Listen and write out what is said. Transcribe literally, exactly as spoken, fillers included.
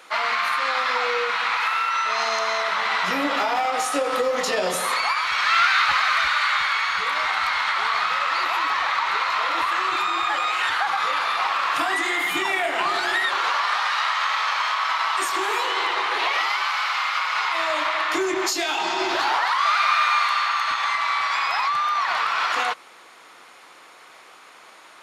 You are so gorgeous. How do you feel? It's great. Oh, good job.